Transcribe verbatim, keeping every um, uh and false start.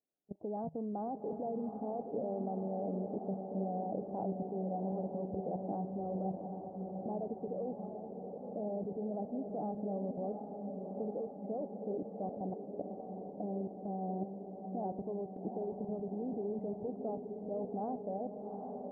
theatermaakopleiding gehad, uh, maar meer niet. Ik dacht van ja, ik ga auditeren en dan word ik hopelijk echt aangenomen. Maar dat ik dus ook uh, de dingen waar ik niet voor aangenomen word, dat ik ook zelf zoiets kan gaan maken. En uh, ja, bijvoorbeeld zoiets wat ik nu doe, zo'n podcast zelf maken.